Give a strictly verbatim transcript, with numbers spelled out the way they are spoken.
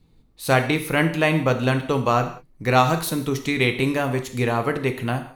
ਸਾਡੀ front line ਬਦਲਣ ਤੋਂ ਬਾਅਦ ਗ੍ਰਾਹਕ ਸੰਤੁਸ਼ਟੀ ਰੇਟਿੰਗਾਂ ਵਿੱਚ ਗਿਰਾਵਟ ਦੇਖਣਾ